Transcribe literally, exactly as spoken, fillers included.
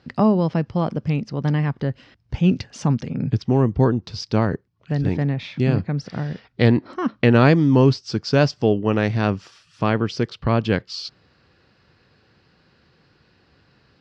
oh, well, if I pull out the paints, well, then I have to paint something. It's more important to start than to finish yeah. when it comes to art. And huh. and I'm most successful when I have five or six projects